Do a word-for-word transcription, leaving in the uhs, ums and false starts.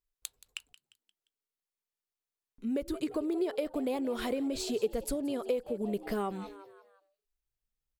Metu ikũmi nĩyo ĩkũneanwo harĩ mĩciĩ ĩtatũ nĩyo ĩkũgunĩka.